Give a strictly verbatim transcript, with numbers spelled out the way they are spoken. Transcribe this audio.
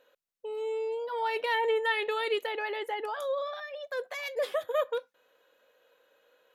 อืมโอ้ยแกดีใจด้วยดีใจด้วยดีใจด้วยโอ้ยตื่นเต้น